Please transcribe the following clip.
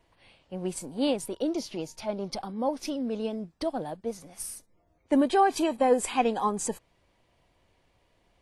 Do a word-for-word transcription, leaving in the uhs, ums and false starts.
In recent years, the industry has turned into a multi-million dollar business. The majority of those heading on safari